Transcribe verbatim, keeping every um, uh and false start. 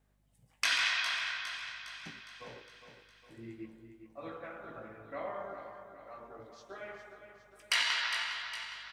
The other counter, guard, counter straight.